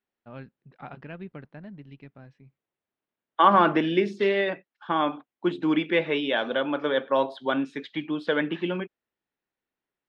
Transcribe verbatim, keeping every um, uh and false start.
और आगरा भी पड़ता है ना दिल्ली के पास ही। हाँ हाँ दिल्ली से हाँ कुछ दूरी पे है ही आगरा, मतलब approx one sixty two seventy kilometre.